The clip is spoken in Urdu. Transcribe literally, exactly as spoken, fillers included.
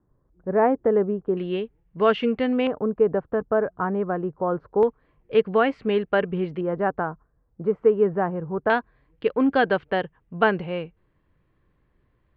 رائے طلبی کے لیے واشنگٹن میں ان کے دفتر پر آنے والی کالز کو ایک وائس میل پر بھیج دیا جاتا جس سے یہ ظاہر ہوتا کہ ان کا دفتر بند ہے۔